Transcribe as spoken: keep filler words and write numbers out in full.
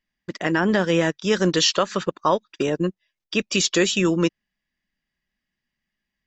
miteinander reagierende Stoffe verbraucht werden, gibt die Stöchiometrie